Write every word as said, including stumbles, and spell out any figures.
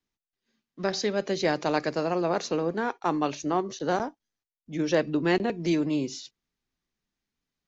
Va ser batejat a la catedral de Barcelona amb els noms de Josep Domènec Dionís.